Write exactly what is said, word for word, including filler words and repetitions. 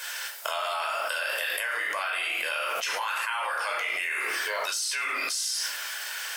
uh, and everybody, uh, Juwan Howard hugging you, yeah. the students.